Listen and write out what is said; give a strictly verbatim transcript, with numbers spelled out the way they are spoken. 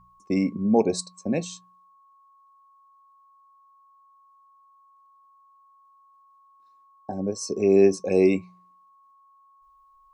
the modest finish. And this is a